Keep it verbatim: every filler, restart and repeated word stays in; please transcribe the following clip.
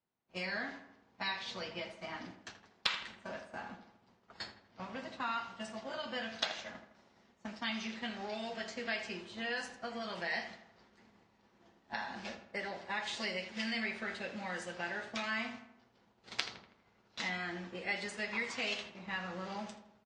air actually gets in. So it's uh, over the top, just a little bit of pressure. Sometimes you can roll the two by two just a little bit. Uh, it'll actually, then they refer to it more as a butterfly. And the edges of your tape, you have a little